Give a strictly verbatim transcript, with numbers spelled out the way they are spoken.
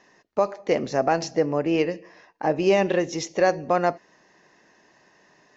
Poc temps abans de morir havia enregistrat bona